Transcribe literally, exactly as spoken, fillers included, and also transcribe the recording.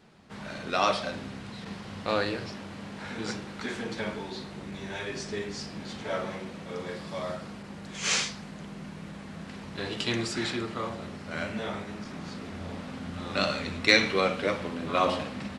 Large and... Oh, yes. There's different temples in the United States. He was traveling by way of car. Yeah, he came to see Srila Prabhupada. Uh, no, he didn't see Srila Prabhupada. No, he came to our temple in Lausanne.